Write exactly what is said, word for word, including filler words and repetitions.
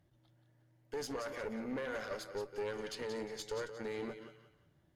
Bismarck had a manor house built there, retaining the historic name